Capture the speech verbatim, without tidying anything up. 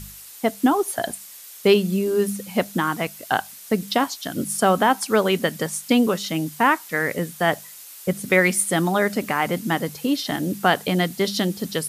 hypnosis. They use hypnotic uh, suggestions. So that's really the distinguishing factor, is that it's very similar to guided meditation, but in addition to just